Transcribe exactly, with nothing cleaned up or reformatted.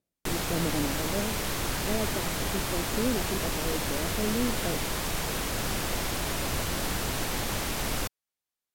Some of them are. I like that to be so too, and I think that's always there for me, but